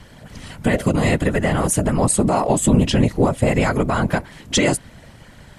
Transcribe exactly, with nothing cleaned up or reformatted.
Prethodno je privedeno sedam osoba osumnjičenih u aferi Agrobanka, čija